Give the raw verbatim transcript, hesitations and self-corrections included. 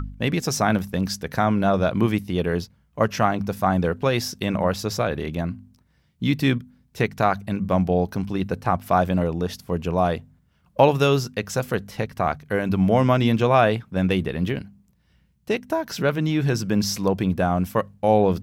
Maybe it's a sign of things to come now that movie theaters are trying to find their place in our society again. YouTube, TikTok, and Bumble complete the top five in our list for July. All of those, except for TikTok, earned more money in July than they did in June. TikTok's revenue has been sloping down for all of